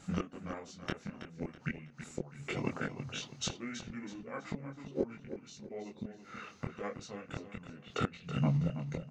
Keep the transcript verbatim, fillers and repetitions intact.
The, the mouse definitely would be forty kilograms. So they can do as an actual symbolically, but that is how it calculated attention. And I'm, I'm,